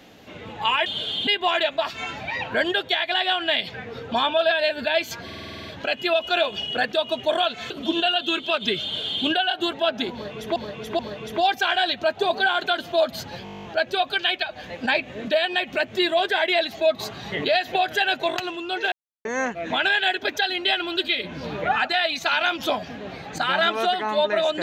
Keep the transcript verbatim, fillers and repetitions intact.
RT body అబ్బా రెండు కేకలాగా ఉన్నాయి, మామూలుగా లేదు గైస్. ప్రతి ఒక్కరు ప్రతి ఒక్క కుర్రోలు గుండెలో దూరిపోద్ది, గుండెలో దూరిపోద్ది. స్పోర్ట్స్ ఆడాలి, ప్రతి ఒక్కరు ఆడతాడు స్పోర్ట్స్. ప్రతి ఒక్కరు night night day and night ప్రతిరోజు ఆడియాలి స్పోర్ట్స్. ఏ స్పోర్ట్స్ అయినా కుర్రోళ్ళు ముందుంటే మనమే నడిపించాలి ఇండియాని ముందుకి. అదే ఈ సారాంశం. సారాంశం సూపర్ ఉంది.